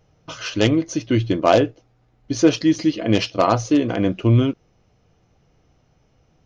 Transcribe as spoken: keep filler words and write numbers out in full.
Bach schlängelt sich durch den Wald, bis er schließlich eine Straße in einem Tunnel